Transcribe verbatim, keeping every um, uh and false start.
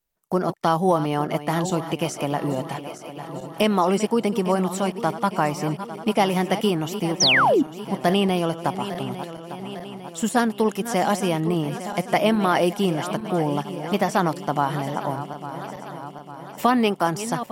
kun ottaa huomioon, että hän soitti keskellä yötä. Emma olisi kuitenkin voinut soittaa takaisin, mikäli häntä kiinnosti jutella, mutta niin ei ole tapahtunut. Susan tulkitsee asian niin, että Emmaa ei kiinnosta kuulla, mitä sanottavaa hänellä on. Fannin kanssa